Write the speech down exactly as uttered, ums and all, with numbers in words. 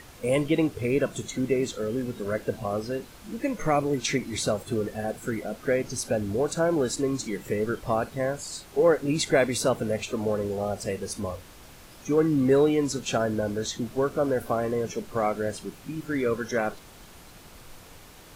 and getting paid up to two days early with direct deposit, you can probably treat yourself to an ad-free upgrade to spend more time listening to your favorite podcasts, or at least grab yourself an extra morning latte this month. Join millions of Chime members who work on their financial progress with fee-free overdraft